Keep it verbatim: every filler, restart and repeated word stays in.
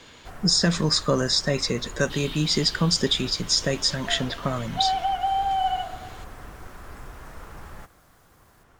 Several scholars stated that the abuses constituted state-sanctioned crimes.